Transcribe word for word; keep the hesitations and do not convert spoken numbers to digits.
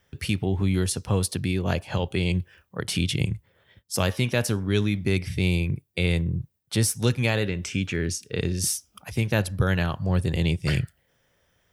the people who you're supposed to be like helping or teaching. So I think that's a really big thing in just looking at it in teachers is I think that's burnout more than anything.